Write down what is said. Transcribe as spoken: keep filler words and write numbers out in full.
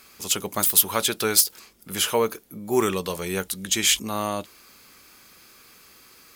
To, czego Państwo słuchacie, to jest wierzchołek góry lodowej. Jak gdzieś na